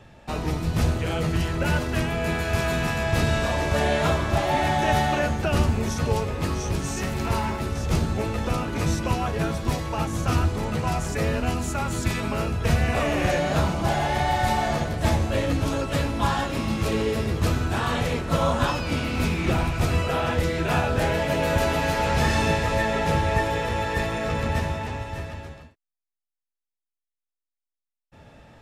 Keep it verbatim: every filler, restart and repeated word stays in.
Que a vida tem, interpretamos todos os sinais, contando histórias do passado, nossa herança se mantém.